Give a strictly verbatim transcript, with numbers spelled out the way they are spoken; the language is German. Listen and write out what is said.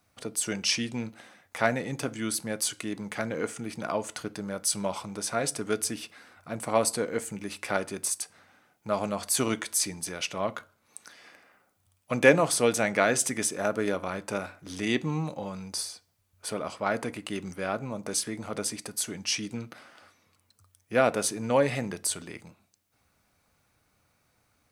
dazu entschieden, keine Interviews mehr zu geben, keine öffentlichen Auftritte mehr zu machen. Das heißt, er wird sich einfach aus der Öffentlichkeit jetzt nach und nach zurückziehen, sehr stark. Und dennoch soll sein geistiges Erbe ja weiter leben und soll auch weitergegeben werden. Und deswegen hat er sich dazu entschieden, ja, das in neue Hände zu legen.